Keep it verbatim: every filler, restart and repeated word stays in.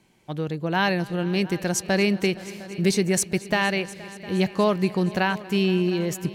in modo regolare, naturalmente, trasparente, invece di aspettare gli accordi, i contratti stipulati